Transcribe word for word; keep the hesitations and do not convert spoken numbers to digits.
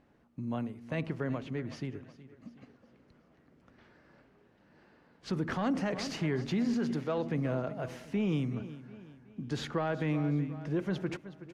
money. Thank you very much. You may be seated. So the context here, Jesus is developing a, a theme describing the difference between